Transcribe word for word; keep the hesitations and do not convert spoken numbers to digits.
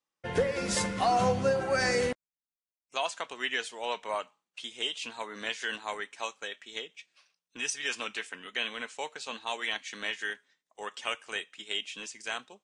All the way. Last couple of videos were all about pH and how we measure and how we calculate pH. And this video is no different. We're going to focus on how we actually measure or calculate pH in this example.